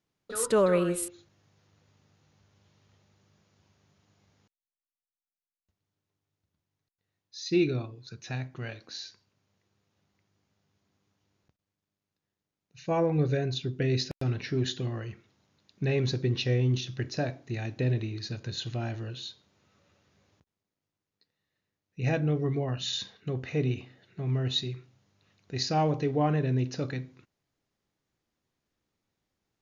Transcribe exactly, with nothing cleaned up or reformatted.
Stories. Seagulls attack Greggs. The following events are based on a true story. Names have been changed to protect the identities of the survivors. They had no remorse, no pity, no mercy. They saw what they wanted and they took it.